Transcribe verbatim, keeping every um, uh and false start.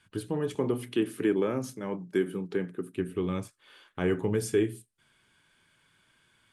Principalmente quando eu fiquei freelance, né? Eu- Teve um tempo que eu fiquei freelance, aí eu comecei